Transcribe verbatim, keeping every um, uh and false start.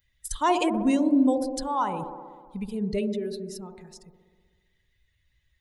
Tie it will not tie. He became dangerously sarcastic.